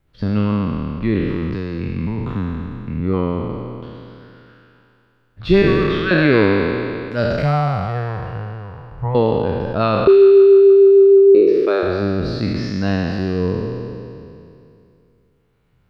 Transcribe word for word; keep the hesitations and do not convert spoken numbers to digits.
six nine zero